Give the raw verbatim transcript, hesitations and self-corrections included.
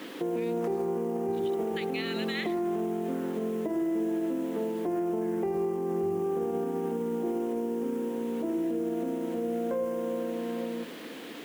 แต่งงานแล้วนะ